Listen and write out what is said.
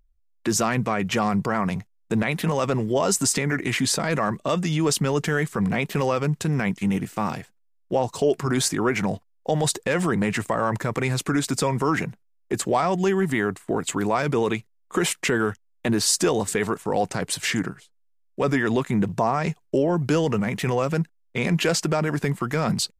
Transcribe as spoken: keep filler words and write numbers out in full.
Designed by John Browning, the nineteen eleven was the standard issue sidearm of the U S military from nineteen eleven to nineteen eighty-five. While Colt produced the original, almost every major firearm company has produced its own version. It's wildly revered for its reliability, crisp trigger, and is still a favorite for all types of shooters. Whether you're looking to buy or build a nineteen eleven and just about everything for guns,